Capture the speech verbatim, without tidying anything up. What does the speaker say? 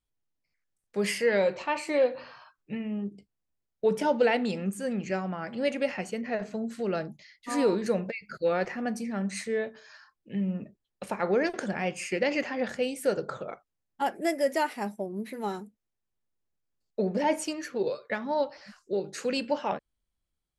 不是，它是，嗯，我叫不来名字，你知道吗？因为这边海鲜太丰富了，就是有一哦种贝壳，他们经常吃，嗯，法国人可能爱吃，但是它是黑色的壳儿，啊，那个叫海虹是吗？我不太清楚。然后我处理不好，